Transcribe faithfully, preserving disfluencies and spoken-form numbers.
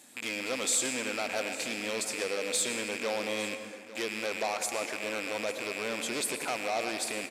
games. I'm assuming they're not having team meals together. I'm assuming they're going in, getting their box lunch or dinner and going back to the room. So just the camaraderie standpoint.